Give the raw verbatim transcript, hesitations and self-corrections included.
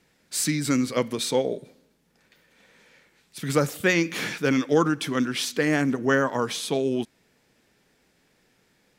seasons of the soul. It's because I think that in order to understand where our souls